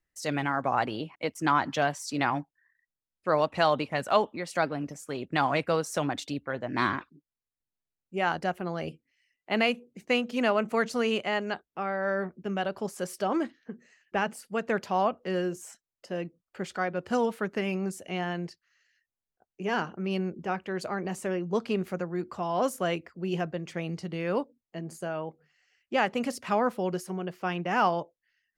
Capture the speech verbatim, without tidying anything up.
system in our body. It's not just, you know, throw a pill because, oh, you're struggling to sleep. No, it goes so much deeper than that. Yeah, definitely. And I think, you know, unfortunately in our, the medical system, that's what they're taught is to prescribe a pill for things. And yeah, I mean, doctors aren't necessarily looking for the root cause like we have been trained to do. And so, yeah, I think it's powerful to someone to find out